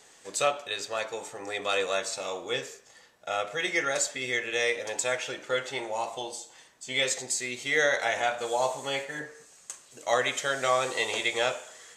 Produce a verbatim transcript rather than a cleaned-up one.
What's up? It is Michael from Lean Body Lifestyle with a pretty good recipe here today, and it's actually protein waffles. So you guys can see here I have the waffle maker already turned on and heating up.